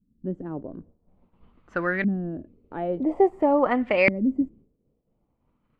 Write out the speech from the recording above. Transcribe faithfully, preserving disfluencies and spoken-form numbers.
this album. So we're gonna. I. This is so unfair. This is